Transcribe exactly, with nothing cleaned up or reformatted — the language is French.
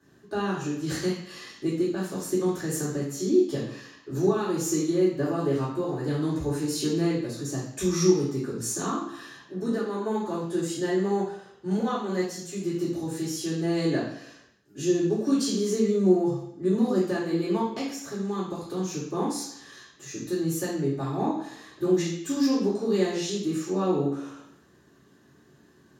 Part, je dirais, n'était pas forcément très sympathique, voire essayait d'avoir des rapports, on va dire, non professionnels, parce que ça a toujours été comme ça. Au bout d'un moment, quand euh, finalement, moi, mon attitude était professionnelle, j'ai beaucoup utilisé l'humour. L'humour est un élément extrêmement important, je pense. Je tenais ça de mes parents. Donc j'ai toujours beaucoup réagi des fois au...